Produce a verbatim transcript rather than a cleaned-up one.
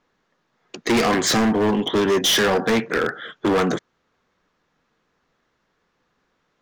The ensemble included Cheryl Baker, who won the